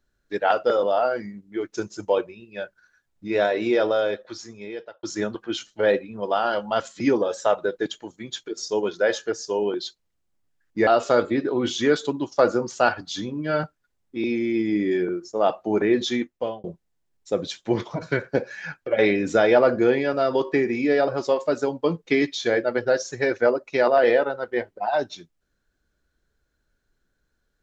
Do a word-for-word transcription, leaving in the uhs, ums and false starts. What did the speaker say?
virada lá em mil e oitocentos e bolinha, e aí ela é cozinheira, tá cozinhando pros velhinhos lá, uma vila, sabe? Deve ter tipo vinte pessoas, dez pessoas. E essa vida, os dias tudo fazendo sardinha e, sei lá, purê de pão, sabe? Tipo, para eles. Aí ela ganha na loteria e ela resolve fazer um banquete. Aí, na verdade, se revela que ela era, na verdade,